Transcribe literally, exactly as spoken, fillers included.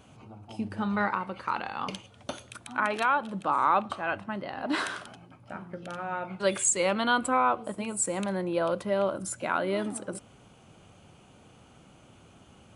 cucumber avocado. I got the Bob. Shout out to my dad. Doctor Bob. Like salmon on top. I think it's salmon and yellowtail and scallions. It's